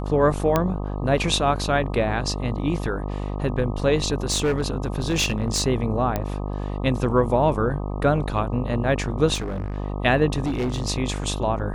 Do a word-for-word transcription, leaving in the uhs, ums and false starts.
Chloroform, nitrous oxide gas, and ether had been placed at the service of the physician in saving life, and the revolver, gun cotton, and nitroglycerin added to the agencies for slaughter.